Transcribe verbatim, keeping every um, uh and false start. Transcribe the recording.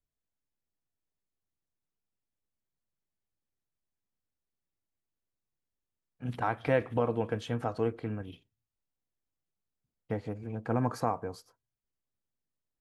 انت عكاك برضه، ما كانش ينفع تقول الكلمة دي. كا- كا- كلامك صعب يا اسطى.